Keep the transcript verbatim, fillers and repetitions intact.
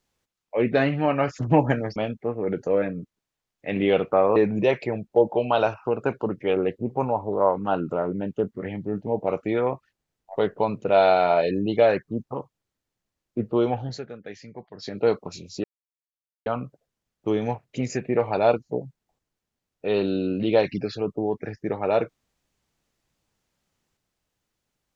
Ahorita mismo no estamos en los momentos, sobre todo en, en Libertadores. Tendría que un poco mala suerte porque el equipo no ha jugado mal. Realmente, por ejemplo, el último partido fue contra el Liga de Quito y tuvimos un setenta y cinco por ciento de posesión. Tuvimos quince tiros al arco. El Liga de Quito solo tuvo tres tiros al arco.